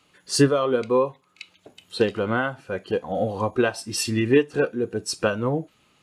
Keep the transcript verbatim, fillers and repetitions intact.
C'est vers le bas, tout simplement. Fait qu'on replace ici les vitres, le petit panneau.